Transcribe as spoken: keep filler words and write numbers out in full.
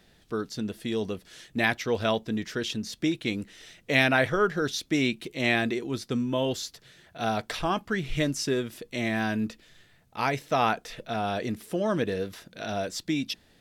experts in the field of natural health and nutrition speaking. And I heard her speak, and it was the most uh, comprehensive and, I thought, uh, informative uh, speech.